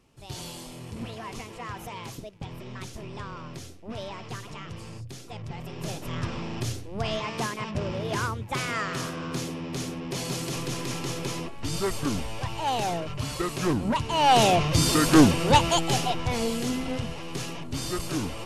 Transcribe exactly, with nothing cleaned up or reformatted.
Then we are trousers with belts and not too long. We are gonna catch the person to town. We are gonna bully on down. Let's go. Let's go. Let's go. Let's go.